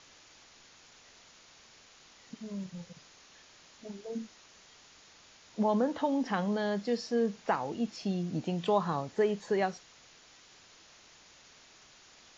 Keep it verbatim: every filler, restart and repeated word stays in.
嗯，我们我们通常呢，就是早一期已经做好这一次要